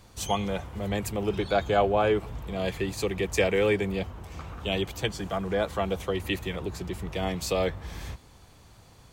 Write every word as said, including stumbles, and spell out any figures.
Swung the momentum a little bit back our way. You know, if he sort of gets out early, then you, you know, you're potentially bundled out for under three fifty, and it looks a different game. So